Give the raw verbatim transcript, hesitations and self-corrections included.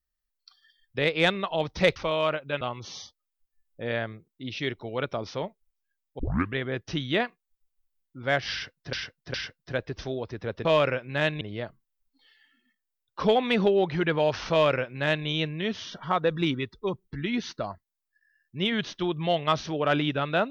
Det är en av teck för den dans eh, i kyrkoåret alltså. Och brevet tio, vers trettiotvå till trettio. För när ni kom ihåg hur det var förr när ni nyss hade blivit upplysta. Ni utstod många svåra lidanden.